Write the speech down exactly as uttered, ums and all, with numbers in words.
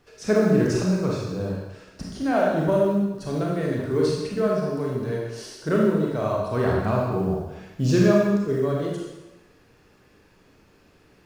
새로운 길을 찾는 것인데, 특히나 이번 전당대회는 그것이 필요한 선거인데 그런 논의가 거의 안 나오고, 이재명 의원이